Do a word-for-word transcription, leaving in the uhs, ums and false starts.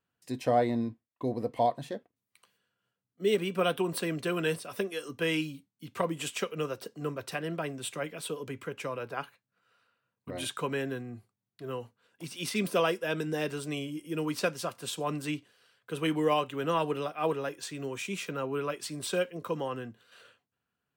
to try and go with a partnership? Maybe, but I don't see him doing it. I think it'll be, he'd probably just chuck another t- number ten in behind the striker, so it'll be Pritchard or Dak. Would right. just come in and, you know, he, he seems to like them in there, doesn't he? You know, we said this after Swansea, because we were arguing, oh, I would have I would have liked to see Oshish, and I would have liked to see Sirkin come on, and